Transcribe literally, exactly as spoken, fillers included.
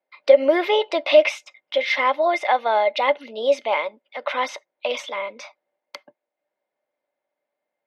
The movie depicts the travels of a Japanese band across Iceland.